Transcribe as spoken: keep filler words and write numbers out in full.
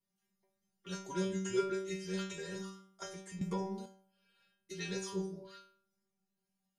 La couleur du club est vert clair avec une bande et les lettres rouges.